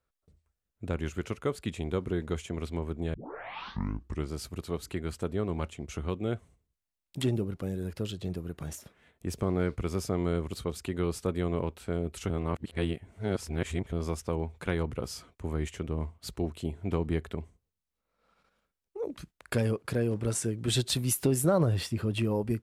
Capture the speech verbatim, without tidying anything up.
Dariusz Wieczorkowski, dzień dobry. Gościem rozmowy dnia prezes wrocławskiego stadionu Marcin Przychodny. Dzień dobry panie redaktorze, dzień dobry państwu. Jest pan prezesem wrocławskiego stadionu od trzech lat. Zastał krajobraz po wejściu do spółki, do obiektu. No, kraj, krajobraz, jakby rzeczywistość znana, jeśli chodzi o obiekt,